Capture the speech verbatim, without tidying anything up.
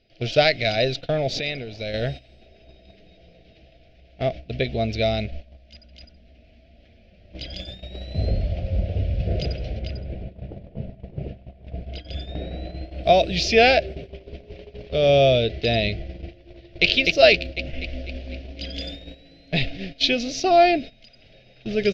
There's that guy. There's Colonel Sanders there. Oh, the big one's gone. Oh, you see that? Oh, dang. It keeps like... She has a sign. There's like a